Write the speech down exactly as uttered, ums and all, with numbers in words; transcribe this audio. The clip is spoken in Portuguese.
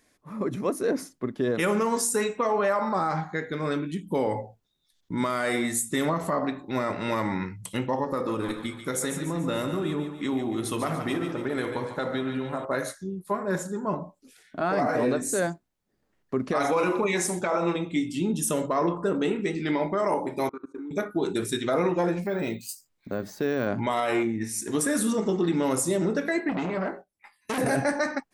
O de vocês, porque Eu não sei qual é a marca, que eu não lembro de qual, mas tem uma fábrica, uma, uma empacotadora aqui que está sempre mandando, e eu, eu, eu sou barbeiro também, né? Eu corto o cabelo de um rapaz que fornece limão. ah, Lá então deve eles. ser. Porque as... Agora eu conheço um cara no LinkedIn de São Paulo que também vende limão para Europa, então deve ser muita coisa, deve ser de vários lugares diferentes. deve ser, Mas vocês usam tanto limão assim? É muita caipirinha, né?